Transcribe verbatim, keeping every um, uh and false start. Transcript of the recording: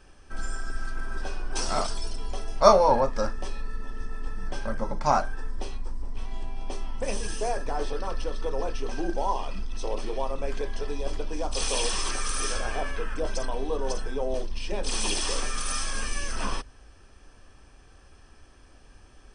Oh. Oh, whoa, what the? I broke a pot. Man, these bad guys are not just going to let you move on. So if you want to make it to the end of the episode, you're going to have to get them a little of the old chin music.